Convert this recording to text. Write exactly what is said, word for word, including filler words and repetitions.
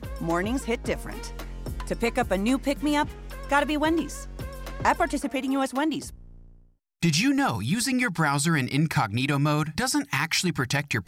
mornings hit different. To pick up a new pick-me-up, gotta be Wendy's. At participating U S Wendy's. Did you know using your browser in incognito mode doesn't actually protect your